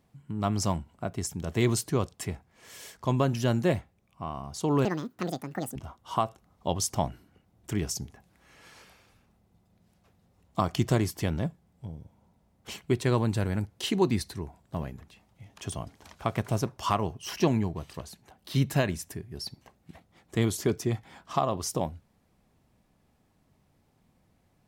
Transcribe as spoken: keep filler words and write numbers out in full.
남성 아티스트입니다. 데이브 스튜어트. 건반 주자인데 아, 솔로 앨범에 담겨져 있던 곡이었습니다. Heart of Stone 들이었습니다. 아, 기타리스트였나요? 어. 왜 제가 본 자료에는 키보디스트로 나와 있는지. 예, 죄송합니다. 바켓탓에 바로 수정 요구가 들어왔습니다. 기타리스트였습니다. 네. 데이브 스튜어트의 Heart of Stone.